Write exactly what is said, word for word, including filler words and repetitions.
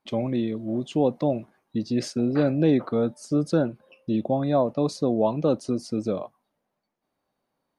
总理吴作栋以及时任内阁资政李光耀都是王的支持者。